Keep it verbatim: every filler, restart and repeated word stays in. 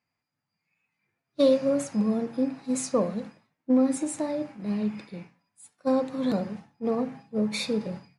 He was born in Heswall, Merseyside, died in Scarborough, North Yorkshire.